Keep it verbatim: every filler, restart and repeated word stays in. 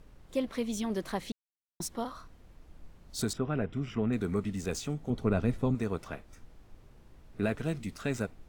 Quelle prévision de trafic de transport? Ce sera la douze journée de mobilisation contre la réforme des retraites. La grève du treize avril